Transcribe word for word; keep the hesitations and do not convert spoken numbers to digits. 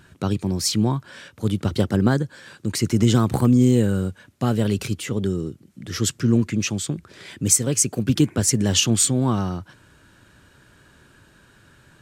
Paris pendant six mois, produite par Pierre Palmade. Donc c'était déjà un premier euh, pas vers l'écriture de, de choses plus longues qu'une chanson. Mais c'est vrai que c'est compliqué de passer de la chanson à,